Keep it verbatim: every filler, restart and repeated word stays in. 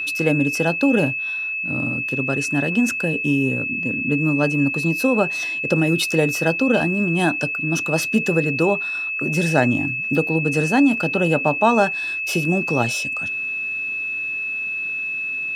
учителями литературы Кира Борисовна Рогинская и Людмила Владимировна Кузнецова. Это мои учителя литературы. Они меня так немножко воспитывали до дерзания, до клуба дерзания, в который я попала в седьмом классе.